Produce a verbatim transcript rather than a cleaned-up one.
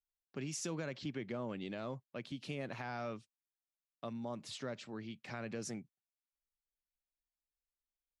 but he's still got to keep it going, you know? Like he can't have a month stretch where he kind of doesn't